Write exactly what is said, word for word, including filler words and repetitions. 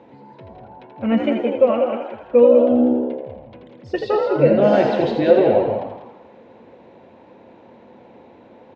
And I think we've got golden. It's also good. No, twist the other one.